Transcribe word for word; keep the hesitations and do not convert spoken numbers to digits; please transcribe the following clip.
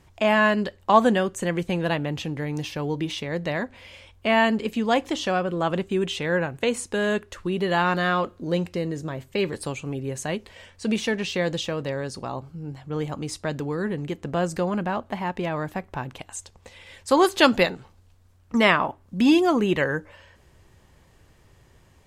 And all the notes and everything that I mentioned during the show will be shared there. And if you like the show, I would love it if you would share it on Facebook, tweet it on out. LinkedIn is my favorite social media site, so be sure to share the show there as well. It really help me spread the word and get the buzz going about the Happy Hour Effect podcast. So let's jump in. Now, being a leader